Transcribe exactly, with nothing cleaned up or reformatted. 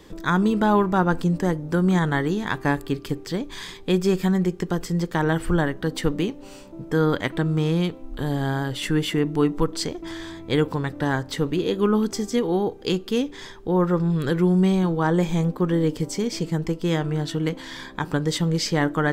আমি বা ওর বাবা কিন্তু একদমই আনাড়ি আঁকাআঁকির ক্ষেত্রে। এই যে এখানে দেখতে পাচ্ছেন যে কালারফুল আরেকটা ছবি, তো একটা মেয়ে শুয়ে শুয়ে বই পড়ছে এরকম একটা ছবি। এগুলো হচ্ছে যে ও একে ওর রুমে ওয়ালে হ্যাং করে রেখেছে, সেখান থেকে আমি আসলে আপনাদের সঙ্গে শেয়ার করার